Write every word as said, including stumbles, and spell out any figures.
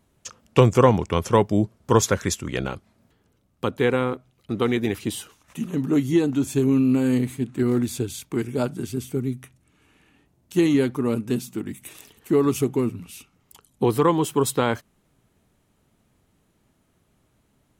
τον δρόμο του ανθρώπου προς τα Χριστούγεννα. Πατέρα Αντώνη, την ευχή σου. Την ευλογία του Θεού να έχετε όλοι σας που εργάζεστε στο ΡΙΚ και οι ακροατές του ΡΙΚ και όλος ο κόσμος. Ο δρόμος προς τα